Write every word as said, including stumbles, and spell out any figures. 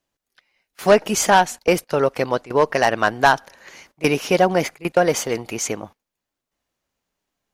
Fue quizás esto lo que motivó que la Hermandad dirigiera un escrito al Excelentísimo.